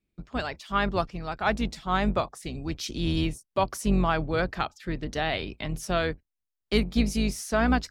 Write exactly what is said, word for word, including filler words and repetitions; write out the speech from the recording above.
point like time blocking, like I do time boxing, which is boxing my work up through the day. And so it gives you so much